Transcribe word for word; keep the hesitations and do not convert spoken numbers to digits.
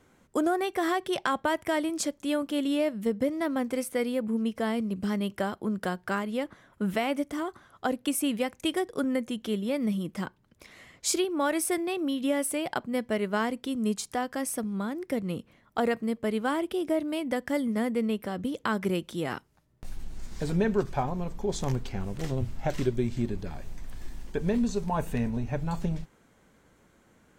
उन्होंने कहा कि आपातकालीन शक्तियों के लिए विभिन्न मंत्रिस्तरीय भूमिकाएं निभाने का उनका कार्य वैध था और किसी व्यक्तिगत उन्नति के लिए नहीं था। श्री मॉरिसन ने मीडिया से अपने परिवार की निजता का सम्मान करने और अपने परिवार के घर में दखल न देने का भी आग्रह किया। As a member of Parliament, of course I'm accountable and I'm happy to be here today. But members of my family have nothing